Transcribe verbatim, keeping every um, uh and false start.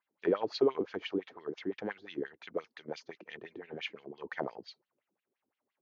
They also officially tour three times a year to both domestic and international locales.